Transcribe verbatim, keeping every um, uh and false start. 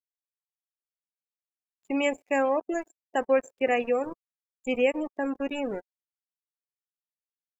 Тюменская область, Тобольский район, деревня Тамбурины.